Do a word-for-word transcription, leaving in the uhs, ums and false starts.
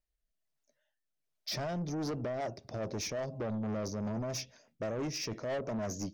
چند روز بعد پادشاه با ملازمانش برای شکار به نزدیک